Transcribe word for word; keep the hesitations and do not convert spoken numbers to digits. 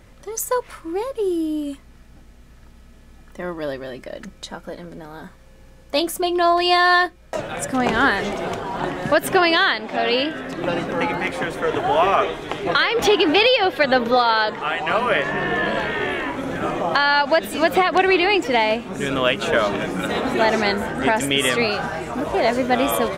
They're so pretty. They were really, really good. Chocolate and vanilla. Thanks, Magnolia. What's going on? What's going on, Cody? I'm taking pictures for the vlog. I'm taking video for the vlog. I know it. Uh, what's what's ha what are we doing today? We're doing the Late Show. Letterman across the street. Look at everybody so